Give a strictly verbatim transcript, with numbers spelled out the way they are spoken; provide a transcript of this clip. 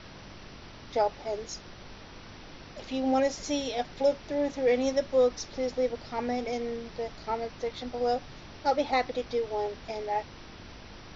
gel pens. If you want to see a flip through through any of the books, please leave a comment in the comment section below. I'll be happy to do one, and uh,